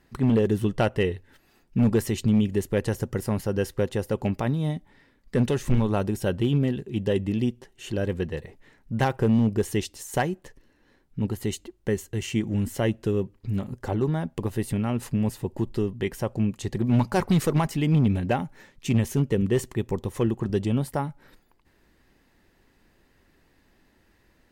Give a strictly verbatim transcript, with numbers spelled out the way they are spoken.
primele rezultate nu găsești nimic despre această persoană sau despre această companie, te întorci frumos la adresa de e-mail, îi dai delete și la revedere. Dacă nu găsești site, nu găsești pe, și un site ca lumea, profesional, frumos făcut, exact cum ce trebuie, măcar cu informațiile minime, da? Cine suntem, despre portofoliu, lucruri de genul ăsta,